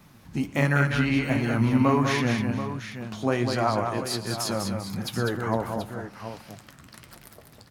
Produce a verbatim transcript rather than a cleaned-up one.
the energy and the emotion plays out. It's it's um it's very powerful.